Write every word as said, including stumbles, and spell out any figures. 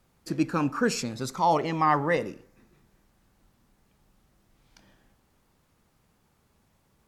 to become Christians. It's called Am I Ready?